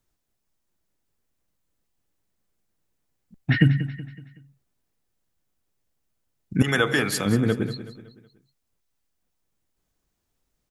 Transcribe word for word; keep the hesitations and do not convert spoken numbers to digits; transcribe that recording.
Ni me lo pienso, ni me lo pienso.